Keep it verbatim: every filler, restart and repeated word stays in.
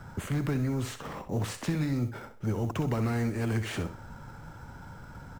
Filipe News of stealing the October ninth election.